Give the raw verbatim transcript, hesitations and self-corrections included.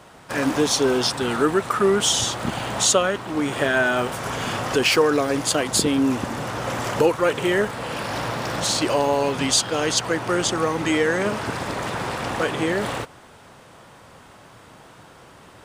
And this is the river cruise site. We have the shoreline sightseeing boat right here. See all these skyscrapers around the area right here.